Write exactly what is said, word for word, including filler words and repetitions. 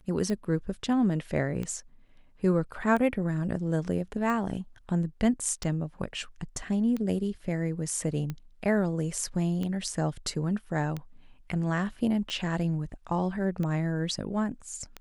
It was a group of gentlemen fairies who were crowded around a lily of the valley, on the bent stem of which a tiny lady fairy was sitting, airily swaying herself to and fro, and laughing and chatting with all her admirers at once.